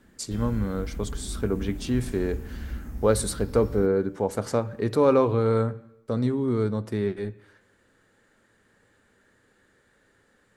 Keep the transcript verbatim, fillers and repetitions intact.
Maximum, euh, je pense que ce serait l'objectif et ouais, ce serait top euh, de pouvoir faire ça. Et toi alors, euh, t'en es où euh, dans tes,